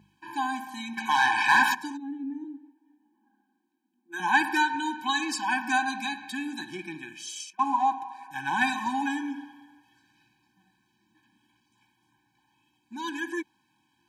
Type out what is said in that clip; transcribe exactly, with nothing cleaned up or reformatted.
I think I have to let him in? That I've got no place I've got to get to, that he can just show up and I owe him? Not every